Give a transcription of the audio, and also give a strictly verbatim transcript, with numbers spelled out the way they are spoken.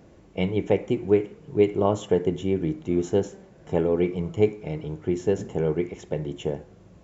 An effective weight weight loss strategy reduces caloric intake and increases caloric expenditure